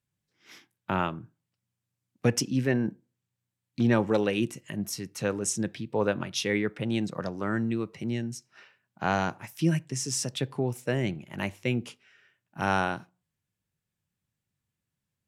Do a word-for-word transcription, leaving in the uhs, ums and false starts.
Um, but to even, you know, relate and to, to listen to people that might share your opinions or to learn new opinions, uh, I feel like this is such a cool thing. And I think, uh,